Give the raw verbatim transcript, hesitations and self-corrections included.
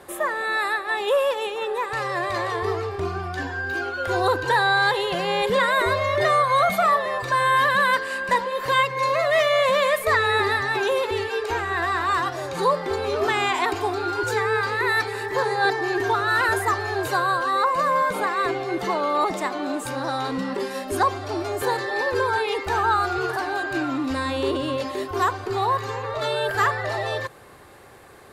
cuộc đời lắm nỗi phong ba, tân khách dài nhà giúp mẹ cùng cha vượt qua sóng gió gian khổ chẳng sờn, dốc sức nuôi con ơn này khắc cốt khắc